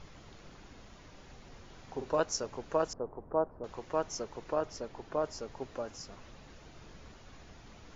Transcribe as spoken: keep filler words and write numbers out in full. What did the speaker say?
Купаться, купаться, купаться, купаться, купаться, купаться, купаться.